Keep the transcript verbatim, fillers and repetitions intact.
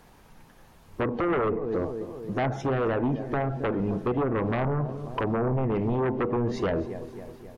Por todo esto, Dacia era vista por el Imperio romano como un enemigo potencial.